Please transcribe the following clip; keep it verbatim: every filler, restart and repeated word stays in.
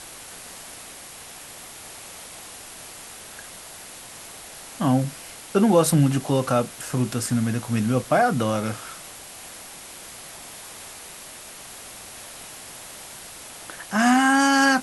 Não. Eu não gosto muito de colocar fruta assim no meio da comida. Meu pai adora. Ah,